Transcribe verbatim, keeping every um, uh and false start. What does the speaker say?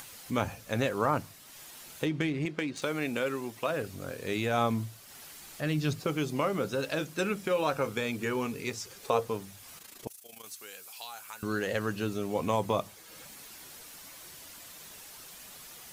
mate, and that run, he beat he beat so many notable players, mate. He um, and he just took his moments. It, it didn't feel like a Van Gerwen-esque type of performance where high hundred averages and whatnot, but